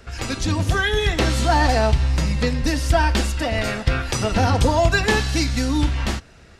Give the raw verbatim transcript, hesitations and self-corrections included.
The two friends laugh, even this I can stand, but I wanna keep you.